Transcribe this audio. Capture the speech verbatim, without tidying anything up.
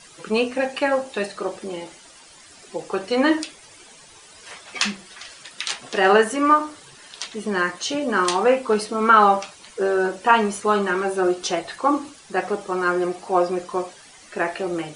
Крупни кракел, т.е. krupnije pukotine. Prelazimo znači na ovaj koji smo malo e, tanji sloj namazali četkom, dakle ponavljam kozmiko krakel med.